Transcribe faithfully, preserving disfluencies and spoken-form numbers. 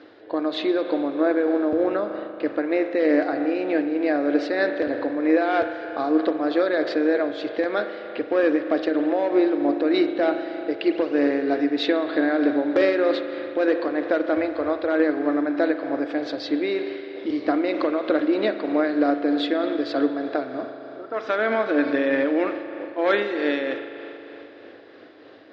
conocido como nueve uno uno, que permite a niños, niñas, adolescentes, a la comunidad, a adultos mayores acceder a un sistema que puede despachar un móvil, un motorista, equipos de la División General de Bomberos, puede conectar también con otras áreas gubernamentales como Defensa Civil y también con otras líneas como es la atención de salud mental, ¿no? Doctor, sabemos de, de un, hoy... Eh...